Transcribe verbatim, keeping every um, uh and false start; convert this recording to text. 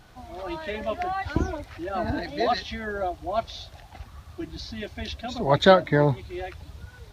Oh, he came up and, oh. yeah, yeah watch your, uh, watch, when you see a fish coming. So watch out, Carol.